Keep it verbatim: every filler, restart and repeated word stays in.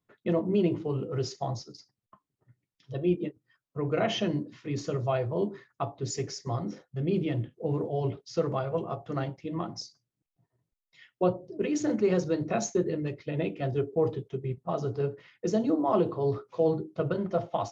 you know, meaningful responses. The median progression-free survival up to six months, the median overall survival up to nineteen months. What recently has been tested in the clinic and reported to be positive is a new molecule called tebentafusp.